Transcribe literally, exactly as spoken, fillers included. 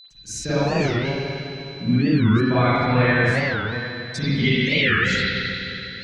So, we require players to get theirs.